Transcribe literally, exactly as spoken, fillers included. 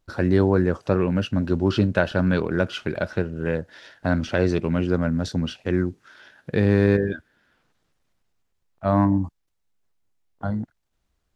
خليه هو اللي يختار القماش، ما تجيبوش انت عشان ما يقولكش في الاخر آه، انا مش عايز القماش ده ملمسه مش حلو. اه. اه. أيوة.